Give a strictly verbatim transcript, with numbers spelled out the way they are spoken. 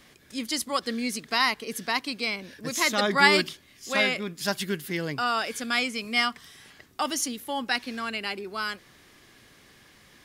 You've just brought the music back. It's back again. We've it's had so the break. Good. So where, good. Such a good feeling. Oh, it's amazing. Now, obviously, you formed back in nineteen eighty-one.